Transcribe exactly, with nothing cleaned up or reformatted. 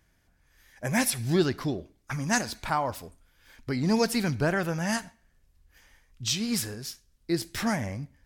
And that's really cool. I mean, that is powerful. But you know what's even better than that? Jesus is praying